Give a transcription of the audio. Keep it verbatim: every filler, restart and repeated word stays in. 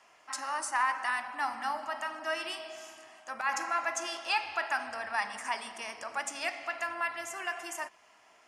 છ સાત આઠ નવ નવ પતંગ દોરી તો બાજુમાં પછી એક પતંગ દોરવાની ખાલી કે તો પછી એક પતંગ માટે શું લખી શકાય